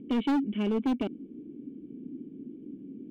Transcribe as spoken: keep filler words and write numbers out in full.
तसेच ढालोते